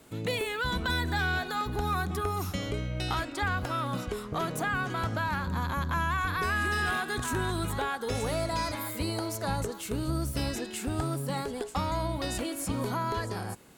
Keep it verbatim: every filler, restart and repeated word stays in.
bí irun bá lọ lógún ọdún ọjọ́ kan ọ̀tá máa bá a. You know the truth by the way that it feels, 'cause the truth is the truth and it always hits you harder.